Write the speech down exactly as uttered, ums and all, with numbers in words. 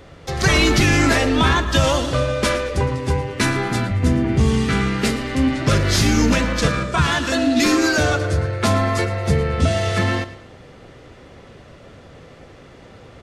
Stranger at my door, but you went to find a new love.